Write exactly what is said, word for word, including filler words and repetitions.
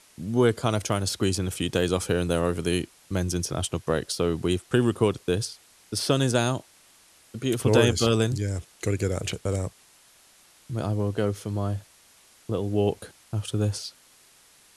we're kind of trying to squeeze in a few days off here and there over the men's international break. So we've pre-recorded this. The sun is out. A beautiful Glorious. day in Berlin. Yeah, got to get out and check that out. I will go for my little walk after this.